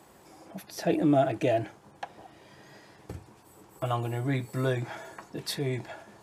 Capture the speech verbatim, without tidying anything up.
I have to take them out again, and I'm going to re-blue the tube